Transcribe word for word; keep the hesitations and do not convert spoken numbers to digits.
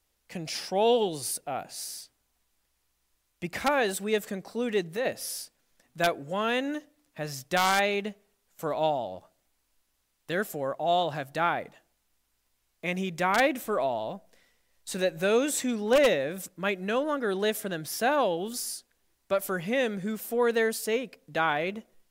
controls us. Because we have concluded this, that one has died for all. Therefore, all have died. And he died for all, so that those who live might no longer live for themselves, but for him who for their sake died